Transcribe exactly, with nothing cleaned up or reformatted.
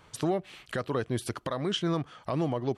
которое относится к промышленным, оно могло